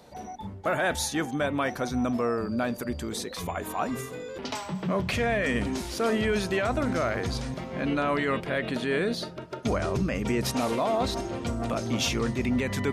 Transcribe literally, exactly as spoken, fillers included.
Perhaps you've met my cousin number nine three two six five five? Okay, so you use the other guys. And now your package is? Well, maybe it's not lost, but it sure didn't get to the